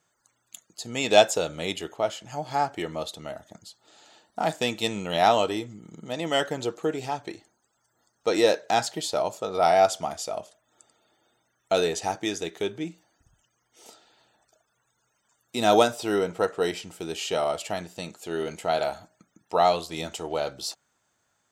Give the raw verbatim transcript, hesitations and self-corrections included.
To me, that's a major question. How happy are most Americans? I think in reality, many Americans are pretty happy. But yet, ask yourself, as I ask myself, are they as happy as they could be? You know, I went through in preparation for this show, I was trying to think through and try to browse the interwebs